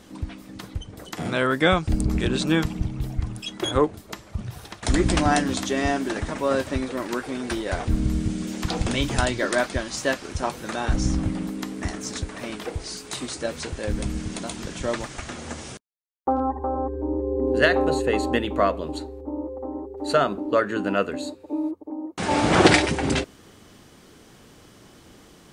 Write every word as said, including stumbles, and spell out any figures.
And there we go. Good as new. I hope. The reefing line was jammed and a couple other things weren't working. The uh, main halyard got wrapped around a step at the top of the mast. Man, it's such a pain. There's two steps up there, but nothing but trouble. Zach must face many problems. Some larger than others.